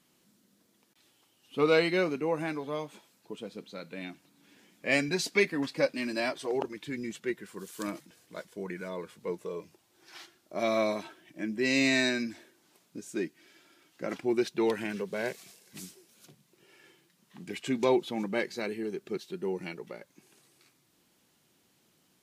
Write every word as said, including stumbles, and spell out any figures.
So there you go, the door handle's off. Of course, that's upside down. And this speaker was cutting in and out, so I ordered me two new speakers for the front, like forty dollars for both of them. Uh, and then, let's see, got to pull this door handle back. There's two bolts on the back side of here that puts the door handle back.